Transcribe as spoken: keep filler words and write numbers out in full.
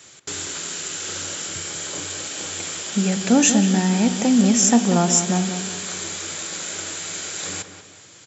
Я тоже на это не согласна.